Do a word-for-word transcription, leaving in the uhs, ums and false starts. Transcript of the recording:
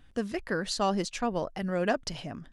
The vicar saw his trouble and rode up to him.